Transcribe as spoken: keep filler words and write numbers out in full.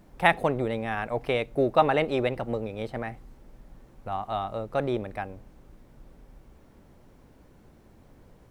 แค่คนอยู่ในงานโอเคกูก็มาเล่นอีเวนต์กับมึงอย่างนี้ใช่ไหมเหรอเออเออก็ดีเหมือนกัน